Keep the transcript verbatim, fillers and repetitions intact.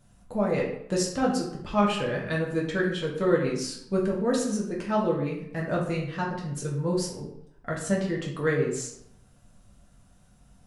Quiet, the studs of the Pasha and of the Turkish authorities, with the horses of the cavalry and of the inhabitants of Mosul, are sent here to graze.